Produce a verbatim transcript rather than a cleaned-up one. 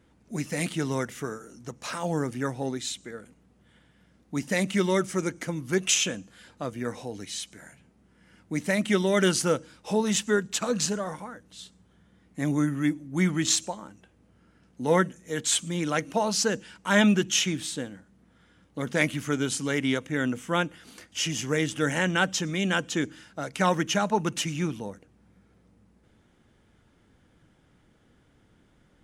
We thank you, Lord, for the power of your Holy Spirit. We thank you, Lord, for the conviction of your Holy Spirit. We thank you, Lord, as the Holy Spirit tugs at our hearts and we re- we respond. Lord, it's me. Like Paul said, I am the chief sinner. Lord, thank you for this lady up here in the front. She's raised her hand, not to me, not to uh, Calvary Chapel, but to you, Lord.